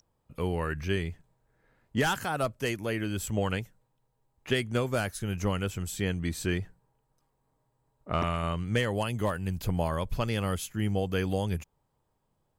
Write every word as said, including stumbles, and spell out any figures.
O R G. Yacht update later this morning. Jake Novak's going to join us from C N B C. Um, Mayor Weingarten in tomorrow. Plenty on our stream all day long at